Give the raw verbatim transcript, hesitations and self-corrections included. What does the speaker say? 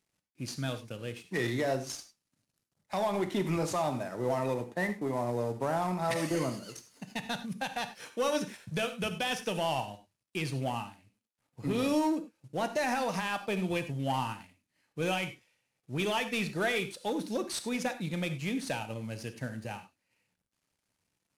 He smells delicious. Yeah, you guys, how long are we keeping this on there? We want a little pink? We want a little brown? How are we doing this? What was the the best of all is wine. Who, what the hell happened with wine? We're like, we like these grapes. Oh, look, squeeze out. You can make juice out of them, as it turns out.